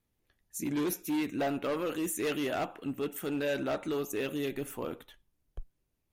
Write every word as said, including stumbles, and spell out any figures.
Sie löst die Llandovery-Serie ab und wird von der Ludlow-Serie gefolgt.